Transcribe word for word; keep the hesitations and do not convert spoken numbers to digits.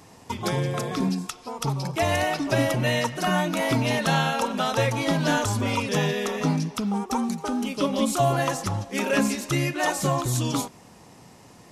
Que penetran en el alma de quien las mire, y como soles irresistibles son sus